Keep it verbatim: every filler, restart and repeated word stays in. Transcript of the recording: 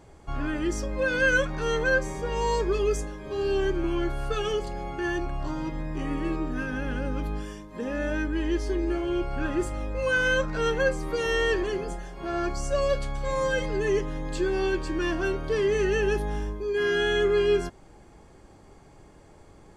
Days where sorrows are more felt than up in heaven, there is no place where earth's failings have such kindly judgment give. There is